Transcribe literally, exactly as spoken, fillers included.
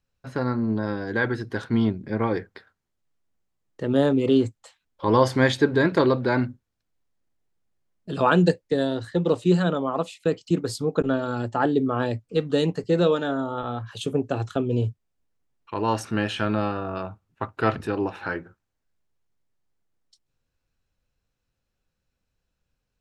مثلا آه، لعبة التخمين، ايه رأيك؟ تمام، يا ريت. خلاص ماشي، تبدأ انت ولا أبدأ انا؟ لو عندك آه، خبرة فيها، أنا ما أعرفش فيها كتير بس ممكن أتعلم معاك. ابدأ أنت كده وأنا هشوف أنت هتخمن إيه. خلاص ماشي، انا فكرت يلا في حاجة.